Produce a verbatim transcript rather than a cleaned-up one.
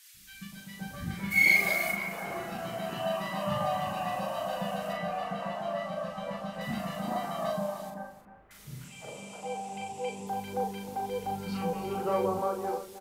Załamania